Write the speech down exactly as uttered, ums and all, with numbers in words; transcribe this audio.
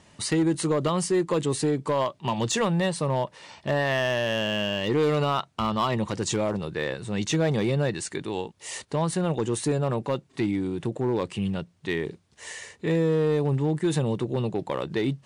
性別が男性か女性か、まあもちろんね、その、えー、いろいろな、あの、愛の形はあるので、その一概には言えないですけど、男性なのか女性なのかっていうところが気になって、えー、この同級生の男の子からで、